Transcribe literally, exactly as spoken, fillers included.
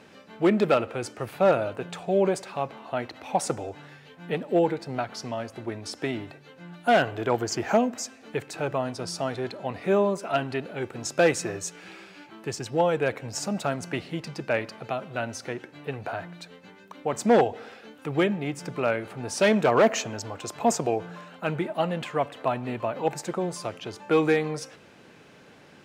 Wind developers prefer the tallest hub height possible in order to maximise the wind speed. And it obviously helps if turbines are sited on hills and in open spaces. This is why there can sometimes be heated debate about landscape impact. What's more, the wind needs to blow from the same direction as much as possible and be uninterrupted by nearby obstacles such as buildings,